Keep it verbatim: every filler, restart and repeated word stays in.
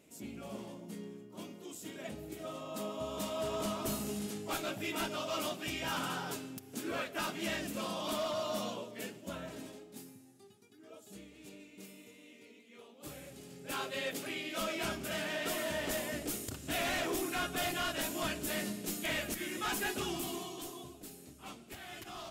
sino con tu silencio. Cuando encima todos los días lo estás viendo, que el pueblo sirio muera de frío y hambre. Es una pena de muerte que firmaste tú.